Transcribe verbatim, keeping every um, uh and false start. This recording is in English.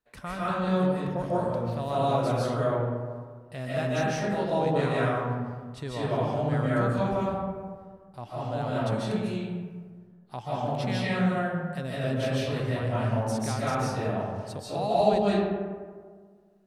condo in Portland fell out of escrow, and that trickled all the way down to a home in Maricopa, a home in Altoona, a home in Chandler, and eventually hit my home in Scottsdale. So all the way